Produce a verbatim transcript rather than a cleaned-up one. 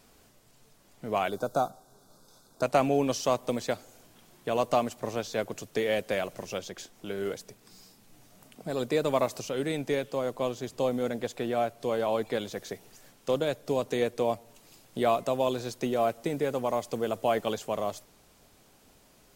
Hyvä, eli tätä, tätä muunnos-, saattamis- ja, ja lataamisprosessia kutsuttiin E T L-prosessiksi lyhyesti. Meillä oli tietovarastossa ydintietoa, joka oli siis toimijoiden kesken jaettua ja oikeelliseksi todettua tietoa. Ja tavallisesti jaettiin tietovarasto vielä paikallisvarasto